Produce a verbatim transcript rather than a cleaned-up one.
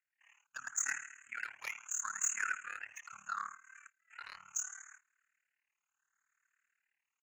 And that's it. You're gonna wait for this yellow burning to come down. And